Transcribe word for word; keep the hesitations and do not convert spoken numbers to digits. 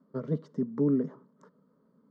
En riktig bully.